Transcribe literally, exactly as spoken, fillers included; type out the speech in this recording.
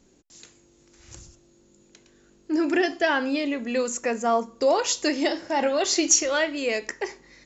ну братан я люблю сказал то что я хороший человек